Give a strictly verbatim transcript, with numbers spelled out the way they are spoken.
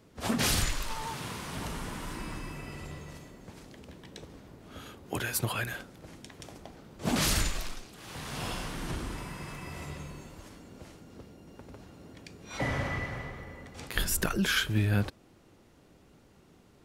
Oh, da ist noch eine. Kristallschwert.